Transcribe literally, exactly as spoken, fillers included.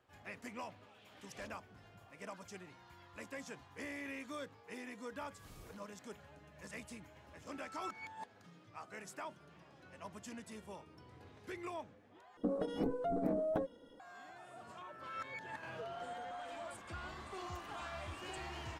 Hey, Ping Long, two stand up and get opportunity. PlayStation, very good, very good dance. But not as good as eighteen. As Hyundai Code. Ah, very stealth. An opportunity for Ping Long.